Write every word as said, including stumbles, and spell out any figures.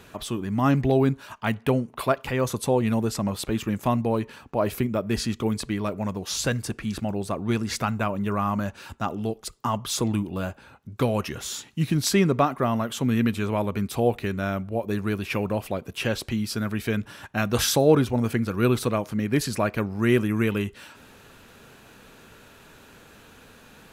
absolutely mind-blowing. I don't collect Chaos at all, you know this, I'm a Space Marine fanboy, but I think that this is going to be like one of those centerpiece models that really stand out in your army, that looks absolutely gorgeous. You can see in the background, like some of the images while I've been talking, uh, what they really showed off, like the chest piece and everything. Uh, the sword is one of the things that really stood out for me. This is like a really, really